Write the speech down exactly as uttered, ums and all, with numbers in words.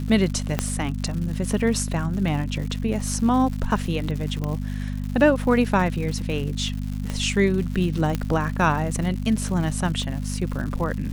Admitted to this sanctum, the visitors found the manager to be a small, puffy individual, about forty-five years of age, with shrewd, bead-like black eyes and an insolent assumption of superimportance.